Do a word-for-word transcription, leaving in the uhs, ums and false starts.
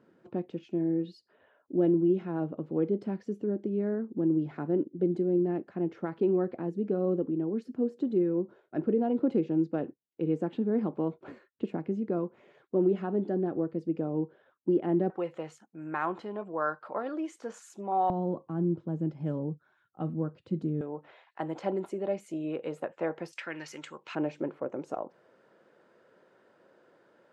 practitioners, when we have avoided taxes throughout the year, when we haven't been doing that kind of tracking work as we go that we know we're supposed to do, I'm putting that in quotations, but it is actually very helpful to track as you go. When we haven't done that work as we go, we end up with this mountain of work, or at least a small, unpleasant hill of work to do. And the tendency that I see is that therapists turn this into a punishment for themselves.